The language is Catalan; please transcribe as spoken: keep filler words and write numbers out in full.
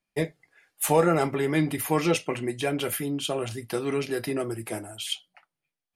Foren àmpliament difoses pels mitjans afins a les dictadures llatinoamericanes.